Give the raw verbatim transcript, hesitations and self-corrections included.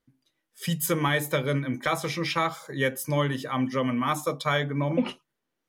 Vizemeisterin im klassischen Schach, jetzt neulich am German Master teilgenommen.